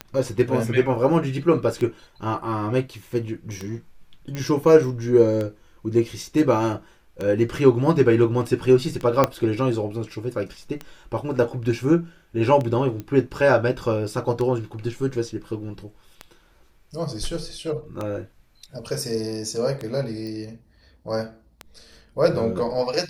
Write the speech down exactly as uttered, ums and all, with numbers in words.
Ouais, ça dépend, ouais, ça dépend vraiment du diplôme, parce que un, un mec qui fait du, du, du chauffage ou, du, euh, ou de l'électricité, bah, euh, les prix augmentent, et bah, il augmente ses prix aussi, c'est pas grave, parce que les gens ils auront besoin de se chauffer, de faire l'électricité. Par contre, la coupe de cheveux, les gens au bout d'un moment ils vont plus être prêts à mettre cinquante euros dans une coupe de cheveux, tu vois, si les prix augmentent trop. Non, c'est sûr, c'est sûr. Ouais. Après, c'est, c'est vrai que là, les. Ouais. Ouais, donc Euh, en, en vrai,